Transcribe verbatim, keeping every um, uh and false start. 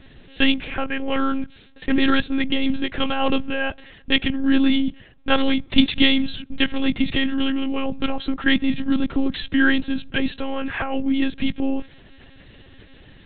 think, having learned. It's going to be interesting the games that come out of that. They can really not only teach games differently, teach games really, really well, but also create these really cool experiences based on how we as people